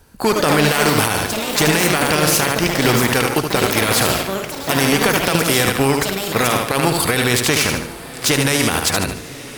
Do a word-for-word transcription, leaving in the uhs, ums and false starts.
को तमिलनाडु भाग चेन्नईबाट साठी किलोमिटर उत्तरतिर छ अनि निकटतम एयरपोर्ट र प्रमुख रेलवे स्टेशन चेन्नईमा छन्।